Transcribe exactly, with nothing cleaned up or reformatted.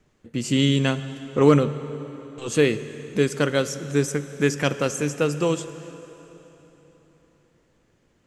piscina, pero bueno, no sé, descargas, des- descartaste estas dos.